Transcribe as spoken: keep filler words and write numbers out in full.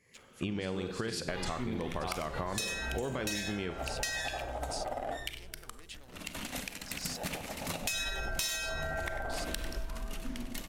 emailing Chris at talking mopars dot com, or by leaving me a